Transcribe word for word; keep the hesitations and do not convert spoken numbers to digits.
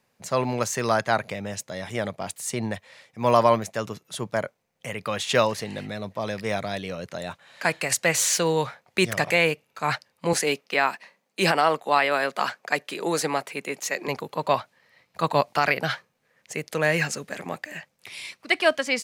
Se on ollut mulle sillä lailla tärkeä mesta ja hieno päästä sinne. Ja me ollaan valmisteltu super erikoisshow sinne. Meillä on paljon vierailijoita. Ja kaikkea spessua, pitkä Joo. keikka, musiikkia, ihan alkuajoilta, kaikki uusimmat hitit, se niin kuin koko, koko tarina. Siitä tulee ihan supermakea. Kun tekin olette siis